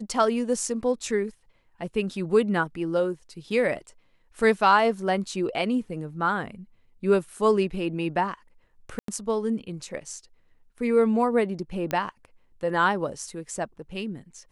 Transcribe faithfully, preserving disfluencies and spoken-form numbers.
To tell you the simple truth, I think you would not be loath to hear it, for if I have lent you anything of mine, you have fully paid me back, principal and interest, for you are more ready to pay back than I was to accept the payment.